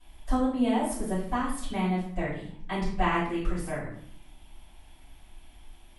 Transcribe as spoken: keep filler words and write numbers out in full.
Ptolemaeus was a fast man of thirty, and badly preserved.